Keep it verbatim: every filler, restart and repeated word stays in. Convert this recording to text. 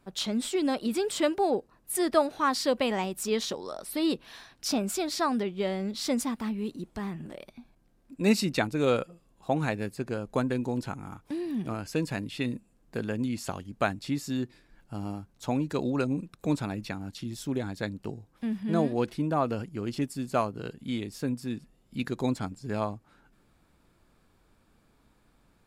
程序呢已经全部自动化设备来接手了，所以产线上的人剩下大约一半了。Nancy 讲这个鸿海的这个关灯工厂啊，嗯，呃，生产线的人力少一半，其实呃，从一个无人工厂来讲啊，其实数量还是很多。嗯，那我听到的有一些制造的业，甚至一个工厂只要